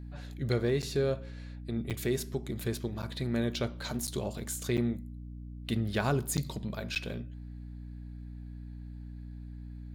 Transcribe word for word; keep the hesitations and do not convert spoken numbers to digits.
über welche in, in Facebook, im Facebook Marketing Manager kannst du auch extrem geniale Zielgruppen einstellen.